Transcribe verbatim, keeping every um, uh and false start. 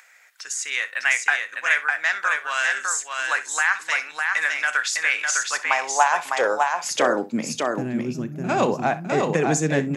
to see it, and I, I what I, I remember I, what I was, was like laughing, like laughing in another space. In another space. Like my laughter, like my laughter startled me. Startled me. Was like that. Oh, I, oh, that it was in a,